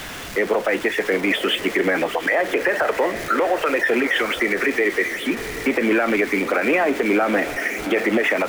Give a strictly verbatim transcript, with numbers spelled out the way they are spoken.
ευρωπαϊκές επενδύσεις στο συγκεκριμένο τομέα. Και τέταρτον, λόγω των εξελίξεων στην ευρύτερη περιοχή, είτε μιλάμε για την Ουκρανία, είτε μιλάμε για τη Μέση Ανατολή.